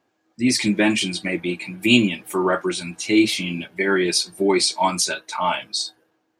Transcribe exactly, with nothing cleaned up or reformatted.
These conventions may be convenient for representation various voice onset times.